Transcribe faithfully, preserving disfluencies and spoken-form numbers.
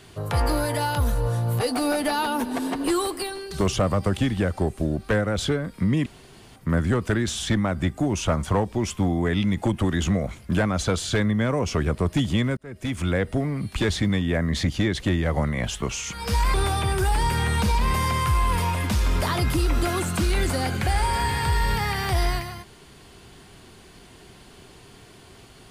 Το Σαββατοκύριακο που πέρασε μίλησε με δύο-τρεις σημαντικούς ανθρώπους του ελληνικού τουρισμού για να σας ενημερώσω για το τι γίνεται, τι βλέπουν, ποιες είναι οι ανησυχίες και οι αγωνίες τους.